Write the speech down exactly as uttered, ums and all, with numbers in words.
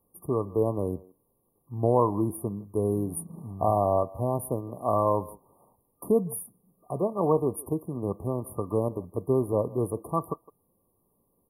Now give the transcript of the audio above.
to have been a more recent days mm-hmm. uh, passing of kids. I don't know whether it's taking their parents for granted, but there's a there's a comfort